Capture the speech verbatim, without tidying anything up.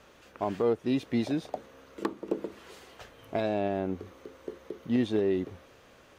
on both these pieces and use a